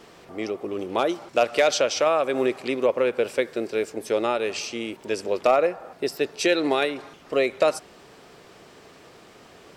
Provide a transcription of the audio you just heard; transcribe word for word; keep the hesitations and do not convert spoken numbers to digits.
în mijlocul lunii mai, dar chiar și așa avem un echilibru aproape perfect între funcționare și dezvoltare. Este cel mai proiectat